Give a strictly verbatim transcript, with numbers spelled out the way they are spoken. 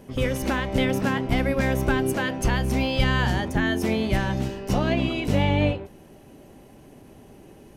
Here a spot, there a spot, everywhere a spot, spot, Tazria, Tazria.